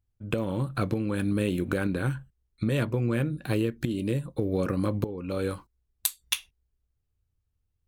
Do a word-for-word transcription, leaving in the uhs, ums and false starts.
dongo abongwen me Uganda, me abongwen aye pine owoto mabor loyo.